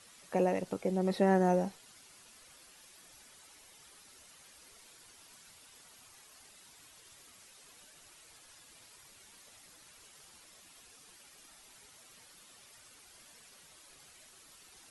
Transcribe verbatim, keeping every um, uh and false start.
Calavera, porque no me suena nada.